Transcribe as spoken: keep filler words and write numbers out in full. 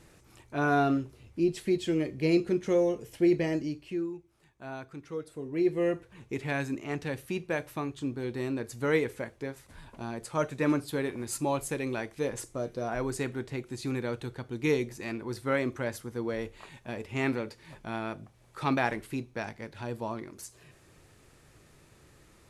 um, each featuring a gain control, three band E Q, uh, controls for reverb. It has an anti-feedback function built in that's very effective. Uh, it's hard to demonstrate it in a small setting like this, but uh, I was able to take this unit out to a couple of gigs and was very impressed with the way uh, it handled uh, combating feedback at high volumes.